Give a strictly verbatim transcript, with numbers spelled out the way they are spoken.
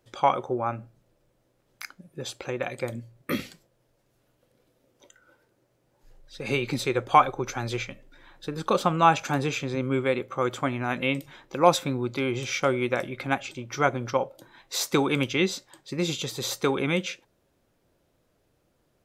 particle one. Let's play that again. So here you can see the particle transition. So it's got some nice transitions in Move Edit Pro twenty nineteen. The last thing we'll do is just show you that you can actually drag and drop still images. So this is just a still image.